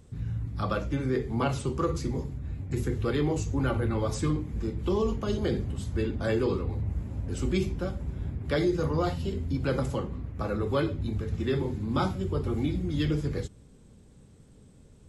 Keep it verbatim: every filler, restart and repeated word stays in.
A partir de marzo próximo, efectuaremos una renovación de todos los pavimentos del aeródromo, de su pista, calles de rodaje y plataforma, para lo cual invertiremos más de cuatro mil millones de pesos.